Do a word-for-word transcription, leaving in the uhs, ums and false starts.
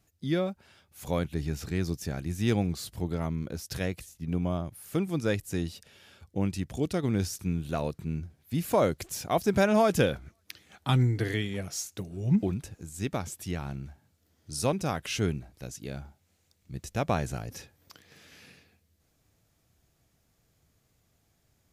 Ihr freundliches Resozialisierungsprogramm. Es trägt die Nummer fünfundsechzig und die Protagonisten lauten wie folgt. Auf dem Panel heute Andreas Dom und Sebastian Sonntag. Schön, dass ihr mit dabei seid.